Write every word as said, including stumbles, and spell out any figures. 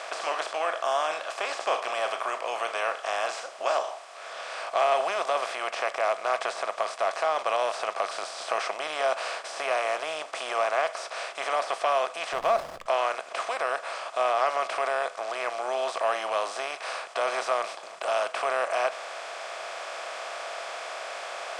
The Smorgasbord on Facebook, and we have a group over there as well. Uh, we would love if you would check out not just Cinepunx dot com, but all of Cinepunx's social media, C I N E P U N X. You can also follow each of us on Twitter. Uh, I'm on Twitter, Liam Rules, R U L Z. Doug is on uh, Twitter at